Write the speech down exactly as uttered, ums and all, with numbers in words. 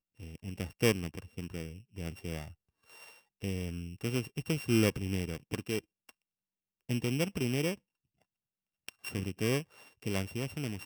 eh, un trastorno, por ejemplo, de, de ansiedad. Eh, entonces, esto es lo primero, porque entender primero, sobre todo, que la ansiedad es una emoción